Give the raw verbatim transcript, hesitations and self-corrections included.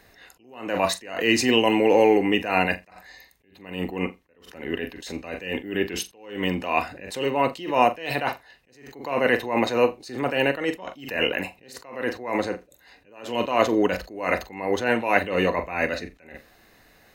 luontevasti ja ei silloin mulla ollut mitään, että nyt mä niin kuin perustan yrityksen tai tein yritystoimintaa. Et se oli vaan kivaa tehdä ja sitten kun kaverit huomasivat, että siis mä tein eka niitä vaan itselleni. Ja sitten kaverit huomasivat, että sulla on taas uudet kuoret, kun mä usein vaihdoin joka päivä sitten